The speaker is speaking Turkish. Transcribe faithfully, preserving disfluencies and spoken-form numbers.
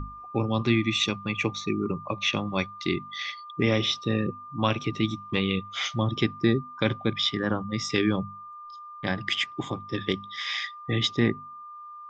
Ormanda yürüyüş yapmayı çok seviyorum. Akşam vakti veya işte markete gitmeyi, markette garip garip şeyler almayı seviyorum. Yani küçük ufak tefek. Veya işte